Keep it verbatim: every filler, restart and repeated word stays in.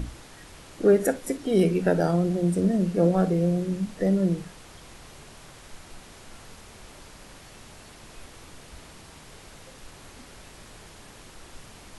왜 짝짓기 얘기가 나오는지는 영화 내용 때문이에요.